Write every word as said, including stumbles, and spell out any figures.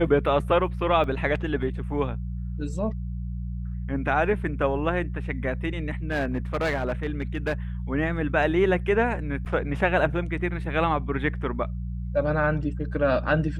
بيتأثروا بسرعة بالحاجات اللي بيشوفوها. بالظبط. انت عارف، انت والله انت شجعتني ان احنا نتفرج على فيلم كده، ونعمل بقى ليلة كده نتف... نشغل افلام كتير نشغلها مع البروجيكتور بقى. طب انا عندي فكره عندي